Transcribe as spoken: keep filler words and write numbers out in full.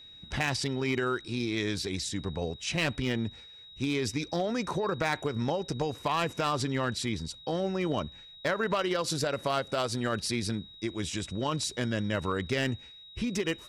passing leader. He is a Super Bowl champion. He is the only quarterback with multiple five thousand yard seasons. Only one. Everybody else has had a five thousand yard season. It was just once and then never again. He did it